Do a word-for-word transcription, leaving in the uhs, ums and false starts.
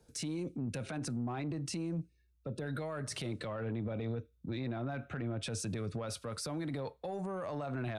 team, defensive-minded team, but their guards can't guard anybody with, you know, that pretty much has to do with Westbrook. So I'm going to go over eleven and a half.